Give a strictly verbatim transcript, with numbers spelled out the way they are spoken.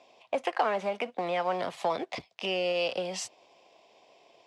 Este comercial que tenía Bonafont, que es